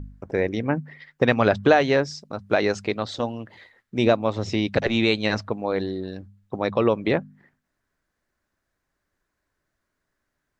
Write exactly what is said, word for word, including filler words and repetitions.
norte de Lima. Tenemos las playas, las playas que no son, digamos así, caribeñas como el, como de Colombia.